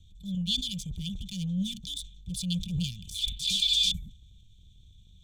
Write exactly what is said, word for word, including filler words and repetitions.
hundiendo las estadísticas de muertos por siniestros viales.